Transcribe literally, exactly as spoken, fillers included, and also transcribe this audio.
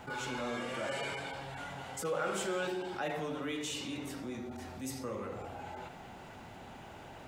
professional driver. So I'm sure I could reach it with this program.